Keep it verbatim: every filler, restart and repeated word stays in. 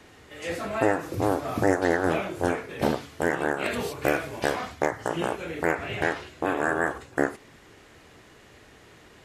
Essa mais é